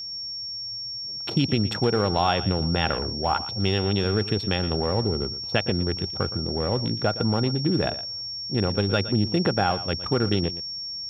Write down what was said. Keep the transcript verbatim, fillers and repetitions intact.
keeping Twitter alive no matter what. I mean, when you're the richest man in the world or the second richest person in the world, you've got the money to do that. You know, but it's like when you think about like Twitter being a